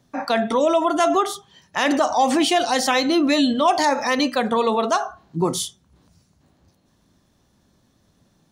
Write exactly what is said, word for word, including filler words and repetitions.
control over the goods and the official assignee will not have any control over the goods.